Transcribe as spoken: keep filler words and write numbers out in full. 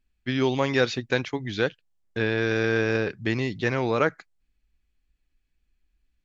biliyor olman gerçekten çok güzel. Ee, beni genel olarak